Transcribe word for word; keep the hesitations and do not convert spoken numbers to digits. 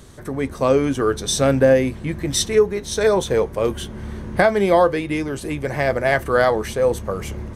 After we close or it's a Sunday, you can still get sales help, folks. How many R V dealers even have an after-hours salesperson?